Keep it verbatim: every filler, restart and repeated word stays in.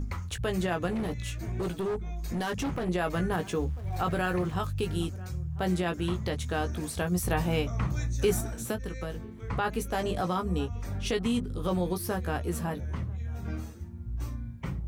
पंजाबन नच, उर्दू नाचो पंजाबन नाचो अबरारुल हक के गीत पंजाबी टच का दूसरा मिसरा है। इस सत्र पर पाकिस्तानी अवाम ने शदीद गम-ओ-गुस्सा का इजहार